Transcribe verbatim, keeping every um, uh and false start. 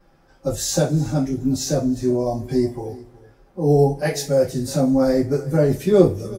of seven hundred seventy-one people, all expert in some way, but very few of them